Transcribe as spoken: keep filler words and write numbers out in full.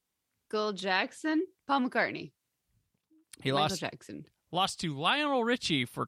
Michael Jackson? Paul McCartney. He Michael lost, Jackson. Lost to Lionel Richie for